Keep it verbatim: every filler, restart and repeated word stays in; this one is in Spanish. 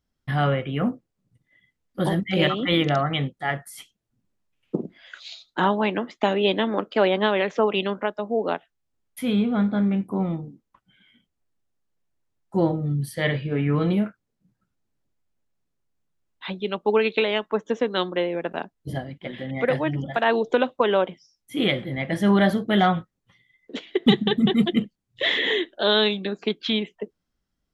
Averió. Entonces me Ok. dijeron que llegaban en taxi. Ah, bueno, está bien, amor, que vayan a ver al sobrino un rato jugar. Sí, van también con, con Sergio Junior. Ay, yo no puedo creer que le hayan puesto ese nombre, de verdad. Y sabes que él tenía que Pero bueno, asegurar. para gusto los colores. Sí, él tenía que asegurar su pelado. Ay, no, qué chiste.